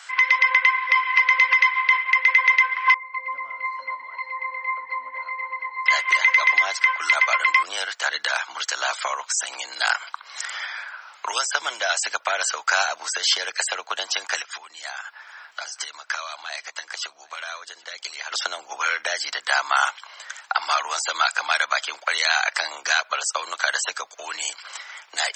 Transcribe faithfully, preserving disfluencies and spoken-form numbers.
Ga kuma cikakkun labaran duniyar tare da Murtala Faruk Sanyin na. Ruwan saman da suka fara sauka a busasshiyar kasar kudancin California za su taimakawa ma'aikatan kashe gobara wajen dakile harsunan gobarar daji da dama. Amma ruwan sama kama da bakin kwarya akan gabar tsaunuka da suka kone na